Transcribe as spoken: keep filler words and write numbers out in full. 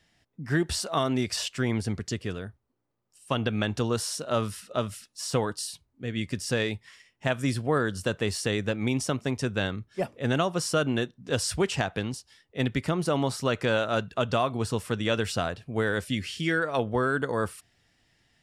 groups on the extremes in particular, fundamentalists of of sorts, maybe you could say, have these words that they say that mean something to them. Yeah. And then all of a sudden it, a switch happens and it becomes almost like a, a, a dog whistle for the other side, where if you hear a word or